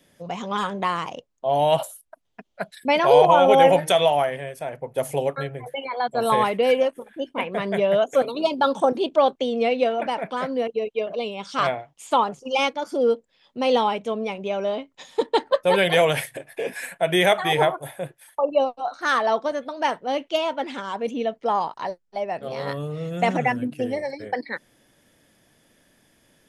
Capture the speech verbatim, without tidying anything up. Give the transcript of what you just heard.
ลงไปข้างล่างได้อ๋อไม่ต้อ๋อองห่วงเลยไม่เดี๋ยวผมจะลอยใช่ใช่ผมจะโฟลตนิดนึงไม่งั้นเราโอเคจะลอยด้วยด้วยความที่ไขมันเยอะส่วนนักเรียนบางคนที่โปรตีนเยอะๆแบบกล้ามเนื้อเยอะๆอะไรอย่างเงี้ยอ่าค่ะสอนทีแรกก็คือไม่ลอยจมอย่างเดียวเลย จำอย่างเดียวเลยอันดีครับใช่เพราะดีครับเขาเยอะค่ะเราก็จะต้องแบบเออแก้ปัญหาไปทีละเปลาะอะไรแบบอ๋อเนี้ยแต่พอดำโอเคจริงๆก็จะโอเค ไม่มีปัญหา